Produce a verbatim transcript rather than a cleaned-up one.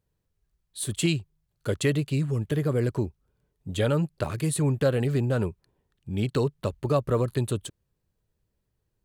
సుచీ, కచేరీకి ఒంటరిగా వెళ్ళకు. జనం తాగేసి ఉంటారని విన్నాను. నీతో తప్పుగా ప్రవర్తించొచ్చు.